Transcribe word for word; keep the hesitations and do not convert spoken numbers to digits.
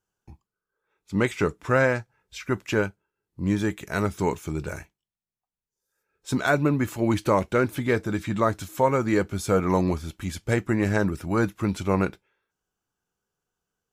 It's a mixture of prayer, scripture, music, and a thought for the day. Some admin before we start. Don't forget that if you'd like to follow the episode along with this piece of paper in your hand with the words printed on it,